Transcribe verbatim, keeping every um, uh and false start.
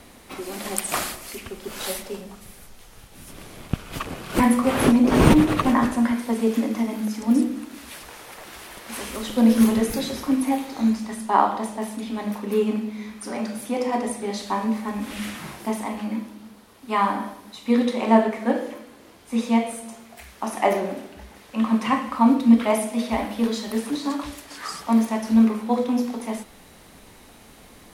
Gesundheitspsychologie beschäftigen. Ganz kurz zum Hintergrund von achtsamkeitsbasierten Interventionen. Das ist ursprünglich ein buddhistisches Konzept und das war auch das, was mich und meine Kollegin so interessiert hat, dass wir es spannend fanden, dass ein ja, spiritueller Begriff sich jetzt aus, also in Kontakt kommt mit westlicher empirischer Wissenschaft und es dazu einen Befruchtungsprozess